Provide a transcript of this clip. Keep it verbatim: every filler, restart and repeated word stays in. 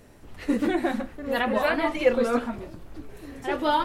Era buono? Dirlo. Era buono?